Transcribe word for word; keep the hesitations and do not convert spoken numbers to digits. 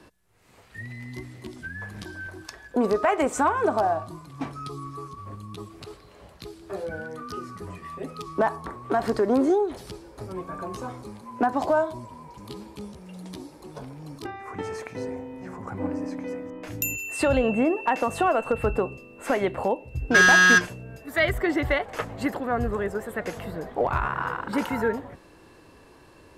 Il veut pas descendre. Euh, qu'est-ce que tu fais? Bah, ma photo LinkedIn. On n'est pas comme ça. Bah pourquoi? Il faut les excuser, il faut vraiment les excuser. Sur LinkedIn, attention à votre photo. Soyez pro, mais pas pute. Vous savez ce que j'ai fait? J'ai trouvé un nouveau réseau, ça s'appelle Qzone. Waouh. J'ai Qzone.